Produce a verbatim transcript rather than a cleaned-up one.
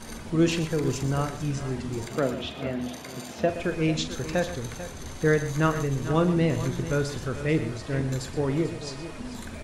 Urushinka was not easily to be approached, and, except her aged protector, there had not been one man who could boast of her favors during those four years.